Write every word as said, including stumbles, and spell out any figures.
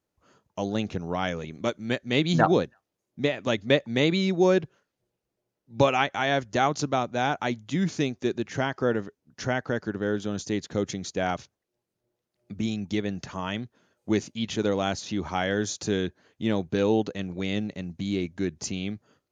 a Lincoln Riley, but m- maybe he no. would. Like maybe he would, but I, I have doubts about that. I do think that the track record of track record of Arizona State's coaching staff being given time with each of their last few hires to, you know, build and win and be a good team